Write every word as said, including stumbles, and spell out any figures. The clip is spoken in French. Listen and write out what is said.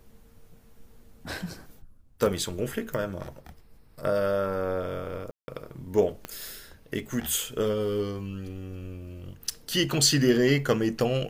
Putain, mais ils sont gonflés quand même. Euh, Bon, écoute, euh, qui est considéré comme étant